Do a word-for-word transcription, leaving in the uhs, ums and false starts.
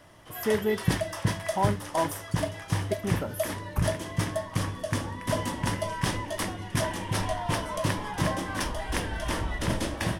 a favorite haunt of picnickers.